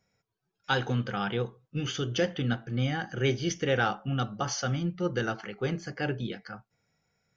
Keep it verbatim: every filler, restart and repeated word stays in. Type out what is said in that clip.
Al contrario, un soggetto in apnea registrerà un abbassamento della frequenza cardiaca.